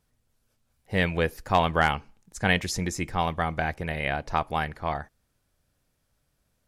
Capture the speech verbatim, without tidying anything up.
him with Colin Brown. It's kind of interesting to see Colin Brown back in a uh, top-line car.